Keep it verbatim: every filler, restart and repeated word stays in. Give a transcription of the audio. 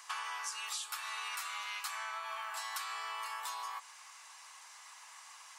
each waiting hour.